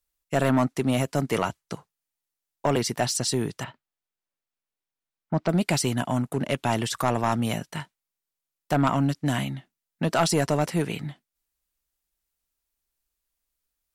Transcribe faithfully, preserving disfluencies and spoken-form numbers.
ja remonttimiehet on tilattu. Olisi tässä syytä. Mutta mikä siinä on, kun epäilys kalvaa mieltä? Tämä on nyt näin. Nyt asiat ovat hyvin.